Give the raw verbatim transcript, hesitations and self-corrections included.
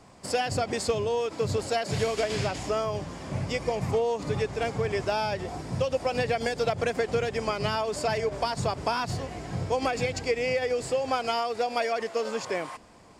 Sucesso absoluto, sucesso de organização, de conforto, de tranquilidade. Todo o planejamento da Prefeitura de Manaus saiu passo a passo, como a gente queria, e o Sou Manaus é o maior de todos os tempos.